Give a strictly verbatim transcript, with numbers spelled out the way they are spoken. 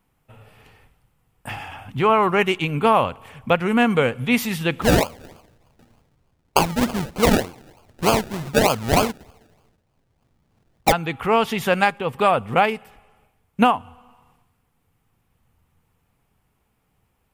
You are already in God. But remember, this is the core. And this is Christ. Christ is God, right? And the cross is an act of God, right? No.